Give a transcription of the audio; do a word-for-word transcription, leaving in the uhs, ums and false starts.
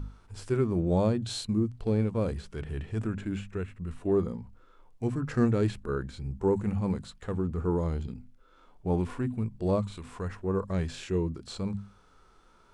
Instead of the wide, smooth plain of ice that had hitherto stretched before them, overturned icebergs and broken hummocks covered the horizon, while the frequent blocks of freshwater ice showed that some